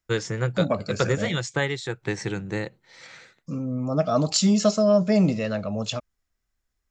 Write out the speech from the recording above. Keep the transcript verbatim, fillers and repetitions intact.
そうですね。なんか、コンパクトやっぱデザインですよね。はスタイリッシュだったりするんで、うん、まあなんかあの小ささは便利でなんか持ち